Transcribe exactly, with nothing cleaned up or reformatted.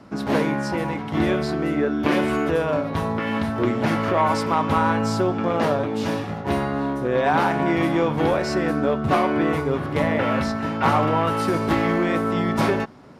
This painting, it gives me a lift up. Well, you cross my mind so much. I hear your voice in the pumping of gas. I want to be with you tonight.